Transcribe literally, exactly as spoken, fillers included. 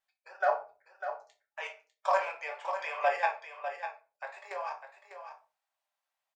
แล้วแล้วไอ้ก้อยมันเตรียมชุดเตรียมอะไรยังเตรียมอะไรยังอาทิตย์เดียวอ่ะอาทิตย์เดียวอ่ะ